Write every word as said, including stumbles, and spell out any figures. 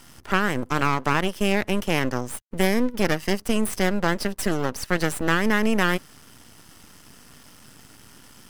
Prime on all body care and candles. Then get a fifteen stem bunch of tulips for just nine ninety-nine.